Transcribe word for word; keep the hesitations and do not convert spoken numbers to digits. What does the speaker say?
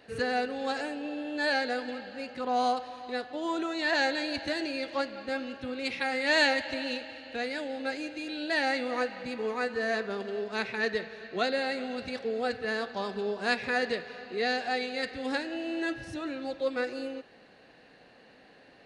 وأنى له الذكرى يقول يا ليتني قدمت لحياتي فيومئذ لا يعذب عذابه أحد ولا يوثق وثاقه أحد. يا أيتها النفس المطمئنة